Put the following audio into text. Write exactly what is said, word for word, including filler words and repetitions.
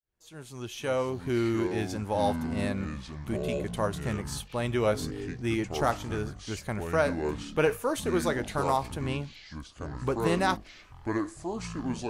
Listeners of the show who is involved in boutique guitars can explain to us the attraction to this, this kind of fret. But at first it was like a turn off to me. But then after But at first it was like